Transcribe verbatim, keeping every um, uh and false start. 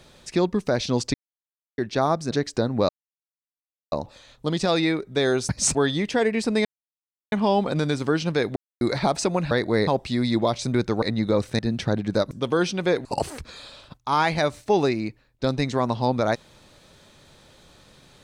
skilled professionals to get your jobs and projects done well. Let me tell you, there's where you try to do something at home, and then there's a version of it where you have someone the right way help you, you watch them do it the right, and you go, they didn't try to do that. The version of it, I have fully done things around the home that I